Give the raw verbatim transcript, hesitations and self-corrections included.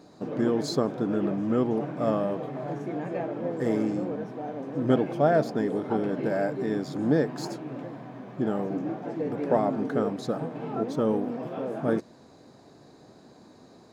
build something in the middle of a middle-class neighborhood that is mixed, you know, the problem comes up. And so, like